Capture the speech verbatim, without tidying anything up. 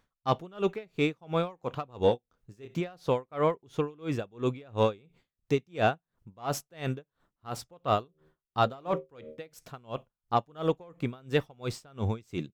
আপোনালোকে সেই সময়ৰ কথা ভাৱক যেতিয়া চৰকাৰৰ ওচৰলৈ যাবলগীয়া হয়, তেতিয়া বাছ ষ্টেণ্ড, হাস্পতাল, আদালত প্ৰত্যেক স্থানত আপোনালোকৰ কিমান যে সমস্যা নহৈছিল।